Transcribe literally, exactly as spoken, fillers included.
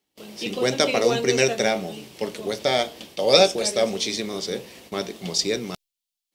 cincuenta para un primer tramo, porque cuesta, toda cuesta muchísimo, no sé, más de como cien más.